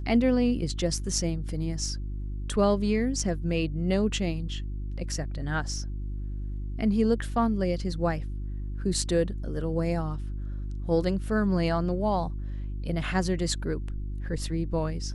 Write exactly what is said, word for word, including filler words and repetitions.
Enderley is just the same, Phineas. Twelve years have made no change, except in us." And he looked fondly at his wife, who stood a little way off, holding firmly on the wall, in a hazardous group, her three boys.